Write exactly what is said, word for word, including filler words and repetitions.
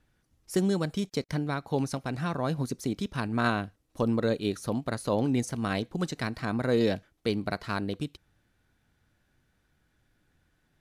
ซึ่งเมื่อวันที่เจ็ดธันวาคมสองพันห้าร้อยหกสิบสี่ที่ผ่านมาพลเรือเอกสมประสงค์นินสมัยผู้บัญชาการฐานเรือเป็นประธานในพิธี